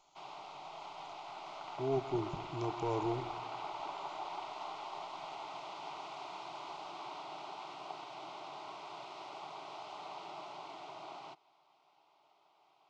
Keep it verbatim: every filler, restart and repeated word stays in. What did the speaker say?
окунь на пару.